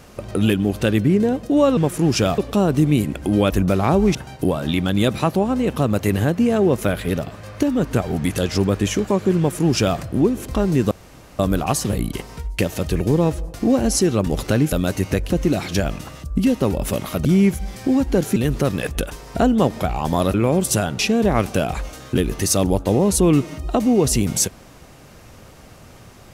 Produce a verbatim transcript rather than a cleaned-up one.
للمغتربين والمفروشة القادمين والبلعاوي ولمن يبحث عن إقامة هادئة وفاخرة. تمتعوا بتجربة الشقق المفروشة وفق النظام العصري، كافة الغرف وأسرة مختلفة تكافة الأحجام. يتوافر خديف والترفيه الإنترنت. الموقع عمارة العرسان، شارع ارتاح. للاتصال والتواصل أبو وسيم